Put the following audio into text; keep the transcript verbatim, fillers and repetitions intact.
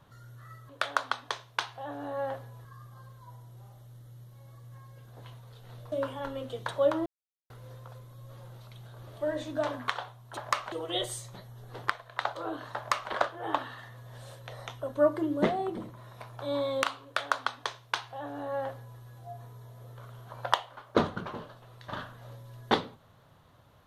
Uh, show you how to make a toy room. First, you gotta do this. Uh, uh, a broken leg and uh, uh,